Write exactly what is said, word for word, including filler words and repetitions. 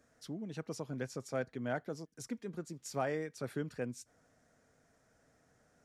zu und ich habe das auch in letzter Zeit gemerkt. Also es gibt im Prinzip zwei, zwei Filmtrends,